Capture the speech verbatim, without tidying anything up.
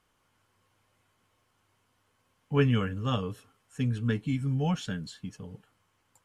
When you're in love, things make even more sense, he thought.